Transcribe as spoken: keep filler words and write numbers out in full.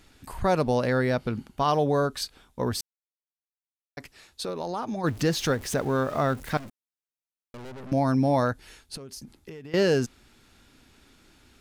incredible area up in Bottle Works, where we're so a lot more districts that were are kind of a little bit more and more. So it's it is